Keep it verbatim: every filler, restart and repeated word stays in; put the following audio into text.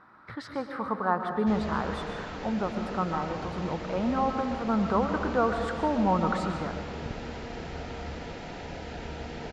Geschikt voor gebruik binnenshuis, omdat het kan leiden tot een opeenhoping van een dodelijke dosis koolmonoxide.